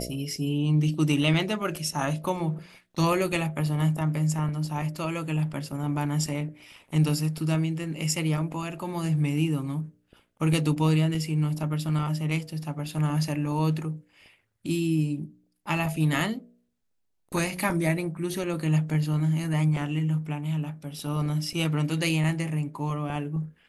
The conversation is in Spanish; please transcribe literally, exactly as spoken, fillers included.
Sí, sí, indiscutiblemente porque sabes como todo lo que las personas están pensando, sabes todo lo que las personas van a hacer, entonces tú también ten- eh, sería un poder como desmedido, ¿no? Porque tú podrías decir, no, esta persona va a hacer esto, esta persona va a hacer lo otro, y a la final puedes cambiar incluso lo que las personas, eh, dañarles los planes a las personas, si de pronto te llenas de rencor o algo.